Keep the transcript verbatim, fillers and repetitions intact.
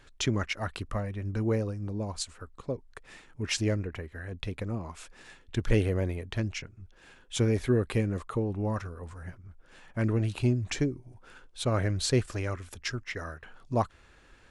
too much occupied in bewailing the loss of her cloak, which the undertaker had taken off, to pay him any attention, so they threw a can of cold water over him, and when he came to, saw him safely out of the churchyard, locked.